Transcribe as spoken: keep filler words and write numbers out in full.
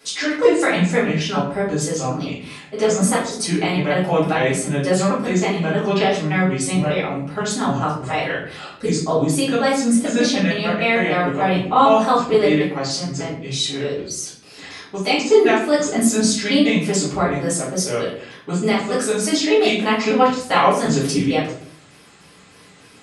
strictly for informational purposes only. It doesn't substitute any medical advice, and it doesn't replace any medical judgment or reasoning by your own personal health provider. Please always seek a licensed physician in your area regarding all health-related questions and issues. Well, thanks to Netflix and some streaming for supporting this episode. With Netflix and some streaming, you can actually watch thousands of T V episodes.